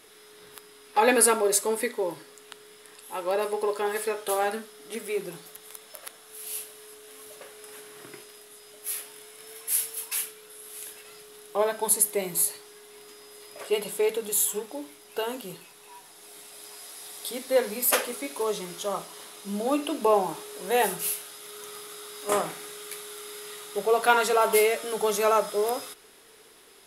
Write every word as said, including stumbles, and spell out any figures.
Olha, meus amores, como ficou. Agora eu vou colocar no refratário de vidro. Olha a consistência. Gente, feito de suco Tang. Que delícia que ficou, gente, ó. Muito bom, ó. Tá vendo? Ó. Vou colocar na geladeira, no congelador.